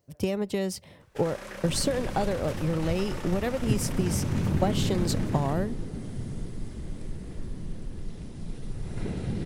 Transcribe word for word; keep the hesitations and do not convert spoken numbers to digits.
damages or or certain other, or you're late, whatever these these questions are,